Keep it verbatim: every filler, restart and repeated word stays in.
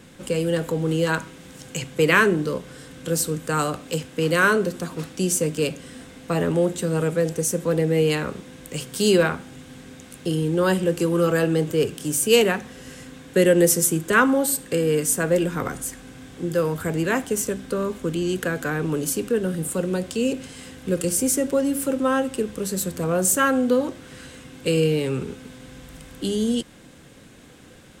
que hay una comunidad esperando resultados, esperando esta justicia que para muchos de repente se pone media esquiva y no es lo que uno realmente quisiera, pero necesitamos eh, saber los avances. Don Hardy Vázquez, ¿cierto?, jurídica acá en el municipio, nos informa que lo que sí se puede informar, que el proceso está avanzando eh, y